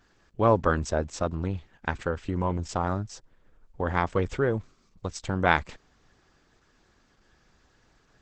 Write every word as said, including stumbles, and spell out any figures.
"Well," Burns said suddenly, after a few moments' silence, "we're halfway through. Let's turn back."